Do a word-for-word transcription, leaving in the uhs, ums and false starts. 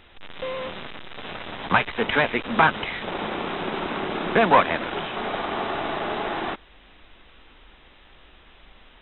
Makes the traffic bunch. Then what happens?